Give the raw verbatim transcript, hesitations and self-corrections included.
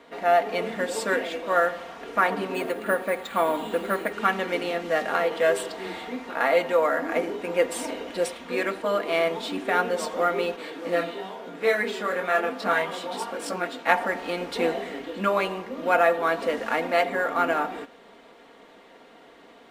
in her search for finding me the perfect home, the perfect condominium that I just, I adore. I think it's just beautiful, and she found this for me in a very short amount of time. She just put so much effort into knowing what I wanted. I met her on a